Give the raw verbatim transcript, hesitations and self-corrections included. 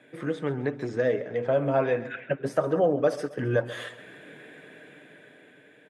فلوس من النت ازاي يعني؟ فاهم؟ هل إحنا بنستخدمه بس في ال